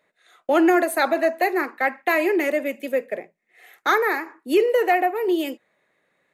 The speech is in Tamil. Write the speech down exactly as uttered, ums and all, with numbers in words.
உன்னோட சபதத்தை நான் கட்டாயம் நிறைவேற்றி வைக்கிறேன். ஆனா இந்த தடவை நீ என்